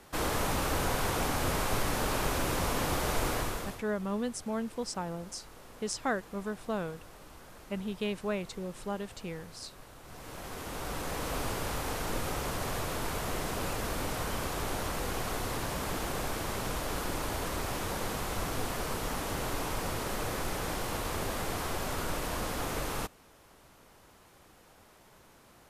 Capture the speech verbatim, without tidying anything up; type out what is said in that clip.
After a moment's mournful silence, his heart overflowed, and he gave way to a flood of tears.